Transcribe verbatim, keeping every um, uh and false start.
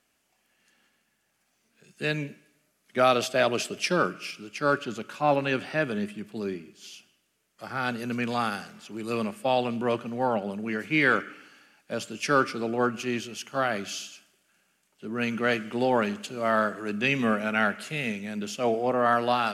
Then God established the church. The church is a colony of heaven, if you please, behind enemy lines. We live in a fallen, broken world, and we are here as the church of the Lord Jesus Christ to bring great glory to our Redeemer and our King, and to so order our lives